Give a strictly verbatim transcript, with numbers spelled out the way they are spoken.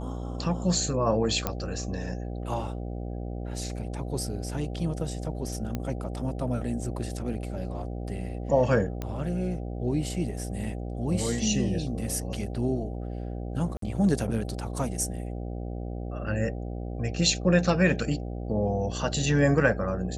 タコスは美味しかったですね。あ、確かにタコス、最近私タコス何回かたまたま連続して食べる機会があって、あ、はい。あれ、美味しいですね。美味美味しいです。しいんですけど、なんか日本で食べると高いですね。あれ、メキシコで食べるといっこはちじゅうえんぐらいからあるんです